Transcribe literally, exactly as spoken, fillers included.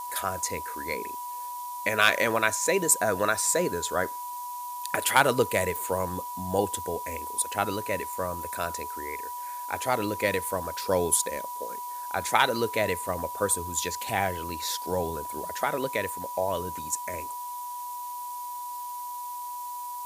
content creating. And I and when I say this, uh, when I say this, right, I try to look at it from multiple angles. I try to look at it from the content creator. I try to look at it from a troll standpoint. I try to look at it from a person who's just casually scrolling through. I try to look at it from all of these angles.